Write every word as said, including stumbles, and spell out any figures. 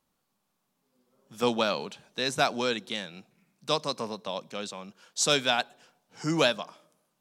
the world. There's that word again. Dot, dot, dot, dot, dot, goes on. So that whoever,